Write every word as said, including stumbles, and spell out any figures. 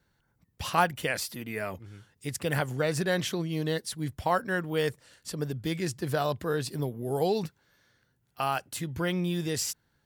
podcast studio. Mm-hmm. It's going to have residential units. We've partnered with some of the biggest developers in the world uh, to bring you this